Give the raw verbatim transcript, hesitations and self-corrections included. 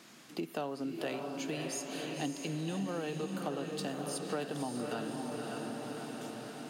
fifty thousand date trees and innumerable colored tents spread among them.